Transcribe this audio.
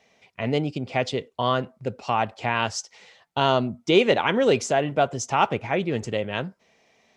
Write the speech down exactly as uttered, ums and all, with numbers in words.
and then you can catch it on the podcast. Um, David, I'm really excited about this topic. How are you doing today, man?